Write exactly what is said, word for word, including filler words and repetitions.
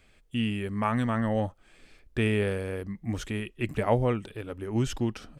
i mange, mange år, det øh, måske ikke bliver afholdt eller bliver udskudt,